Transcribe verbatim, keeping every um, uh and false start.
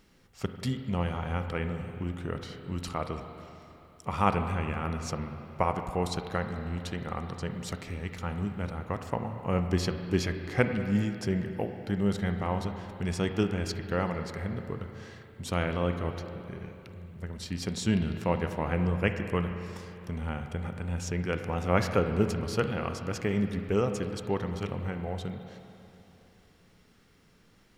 Fordi når jeg er drænet, udkørt, udtrættet, og har den her hjerne, som bare vil prøve at sætte gang i nye ting og andre ting, så kan jeg ikke regne ud, hvad der er godt for mig. Og hvis jeg, hvis jeg kan lige tænke, åh, oh, det er nu, jeg skal have en pause, men jeg så ikke ved, hvad jeg skal gøre, hvordan jeg skal handle på det, så har jeg allerede gjort, hvad kan man sige, sandsynligheden for, at jeg får handlet rigtigt på det. Den har, den har, den har sænket alt for meget. Så jeg har ikke skrevet det ned til mig selv her. Altså, hvad skal jeg egentlig blive bedre til? Det spurgte jeg mig selv om her i morges.